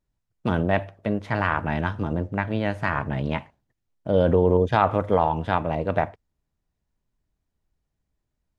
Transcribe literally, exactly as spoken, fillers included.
เหมือนแบบเป็นฉลาดหน่อยเนาะเหมือนเป็นนักวิทยาศาสตร์หน่อยเงี้ยเออดูดูชอบทดลองชอบอะไรก็แบบ